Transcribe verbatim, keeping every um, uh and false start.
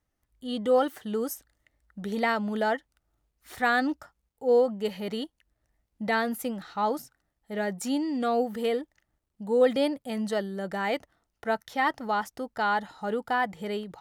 इडोल्फ लुस, भिला Müller, Frank ओ Gehry, dancing house र जिन नोउभेल, गोल्डेन एन्जललगायत प्रख्यात वास्तुकारहरूका धेरै